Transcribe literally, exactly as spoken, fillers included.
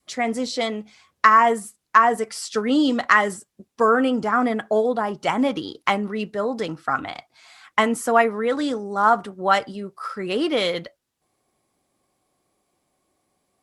transition as as extreme as burning down an old identity and rebuilding from it. And so I really loved what you created